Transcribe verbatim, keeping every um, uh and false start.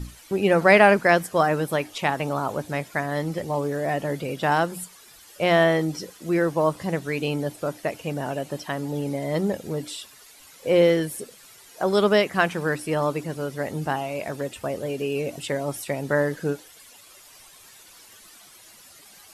You know, right out of grad school, I was like chatting a lot with my friend while we were at our day jobs. And we were both kind of reading this book that came out at the time, Lean In, which is a little bit controversial because it was written by a rich white lady, Sheryl Strandberg, who